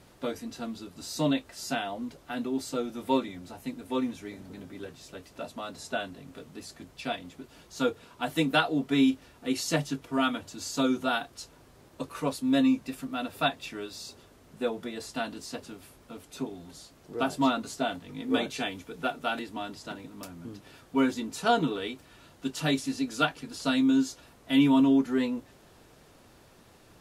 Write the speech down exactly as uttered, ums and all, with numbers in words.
both in terms of the sonic sound and also the volumes. I think the volumes are even going to be legislated, that's my understanding, but this could change. But so I think that will be a set of parameters so that across many different manufacturers there will be a standard set of, of tools. Right. That's my understanding. It right. may change, but that, that is my understanding at the moment. Mm. Whereas internally, the taste is exactly the same as anyone ordering